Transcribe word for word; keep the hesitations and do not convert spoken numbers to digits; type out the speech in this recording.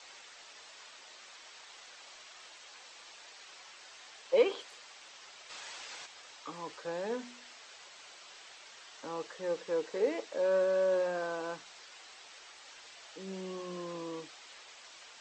Echt? Okay. Okay, okay, okay. Äh, hm.